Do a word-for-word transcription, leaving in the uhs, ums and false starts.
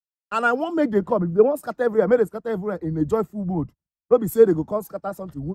And I won't make the come. If they want scatter everywhere, I make it scatter everywhere in a joyful mode. Don't be say they go come scatter something.